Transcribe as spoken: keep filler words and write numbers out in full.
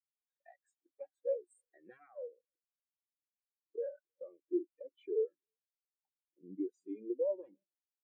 X the text space, and now we're going to picture, and you're seeing the building.